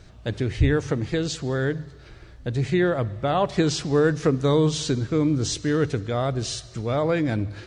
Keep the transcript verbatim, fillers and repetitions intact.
and to hear from his word, and to hear about his word from those in whom the Spirit of God is dwelling and